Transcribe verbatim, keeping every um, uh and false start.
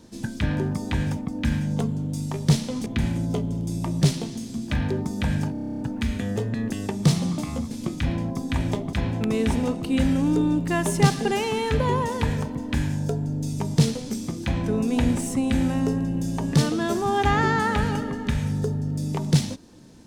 Mesmo que nunca se aprenda, tu me ensina